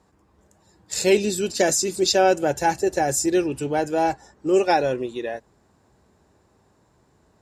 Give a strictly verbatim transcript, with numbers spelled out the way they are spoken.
خیلی زود کثیف میشود و تحت تاثیر رطوبت و نور قرار میگیرد.